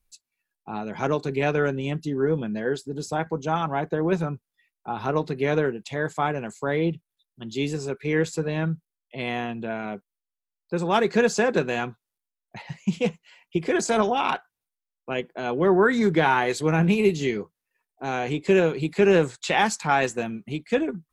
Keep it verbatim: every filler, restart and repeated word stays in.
Uh, they're huddled together in the empty room, and there's the disciple John right there with them, uh, huddled together, terrified and afraid. And Jesus appears to them, and uh, there's a lot he could have said to them. He could have said a lot, like, uh, "Where were you guys when I needed you?" Uh, he could have he could have chastised them. He could have